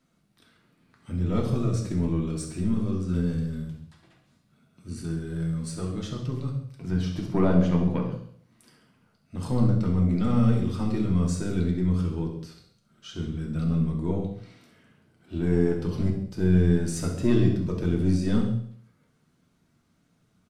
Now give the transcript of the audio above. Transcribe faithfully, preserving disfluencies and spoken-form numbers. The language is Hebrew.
אני לא יכול להסכים או לא להסכים, אבל זה, זה עושה הרגשה טובה. זה שיתוף פעולה עם שלמה כהן. נכון, את המנגינה הלחנתי למעשה למילים אחרות של דן אלמגור, לתוכנית סאטירית בטלוויזיה,